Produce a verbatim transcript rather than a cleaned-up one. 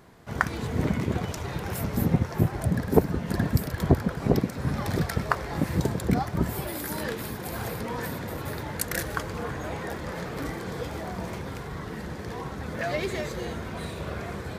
Deze